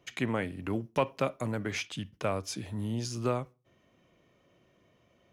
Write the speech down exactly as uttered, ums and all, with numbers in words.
Ptáčky mají doupata a nebeští ptáci hnízda.